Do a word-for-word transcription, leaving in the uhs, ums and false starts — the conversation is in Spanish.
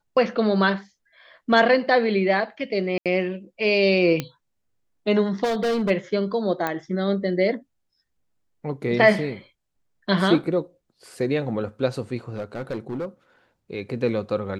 pues como más, más rentabilidad que tener eh, en un fondo de inversión como tal, ¿sí me hago entender? Ok, O sea, sí. Sí, ajá. creo que serían como los plazos fijos de acá, calculo. Eh, ¿qué te lo otorga?